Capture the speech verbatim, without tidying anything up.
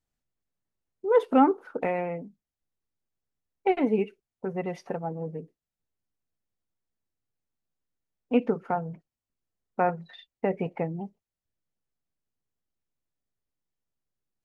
Mas pronto, é, é giro fazer este trabalho ali. E tu fazes, fazes estética, né?